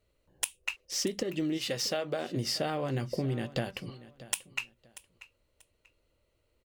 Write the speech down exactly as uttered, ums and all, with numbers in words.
Sita jumlisha saba ni sawa na kumi na tatu.